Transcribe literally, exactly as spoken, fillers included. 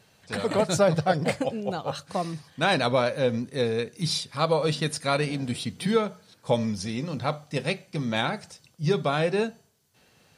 Aber Gott sei Dank. Na, ach komm. Nein, aber ähm, äh, ich habe euch jetzt gerade eben durch die Tür kommen sehen und habe direkt gemerkt, ihr beide